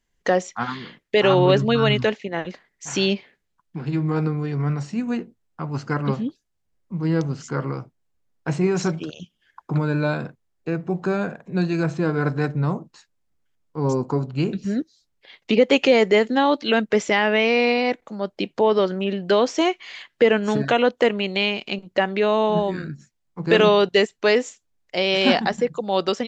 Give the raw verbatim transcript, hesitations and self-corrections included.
Ah, ah, pero muy es muy bonito humano. al final. Ah, Sí. muy humano, muy humano. Sí, voy a buscarlo. Ujú. Voy a buscarlo. Así, o sea, Sí. como de la época, ¿no llegaste a ver Death Note o Code Geass? Ujú. Fíjate que Death Note lo empecé a ver como tipo dos mil doce, pero Sí. nunca lo terminé. En cambio, mm, Yes. Ok. pero después, eh, hace como dos